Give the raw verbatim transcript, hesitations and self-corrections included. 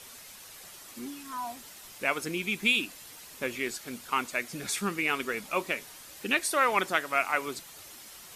Meow. That was an E V P, because she is con contacting us from beyond the grave. Okay, the next story I want to talk about, I was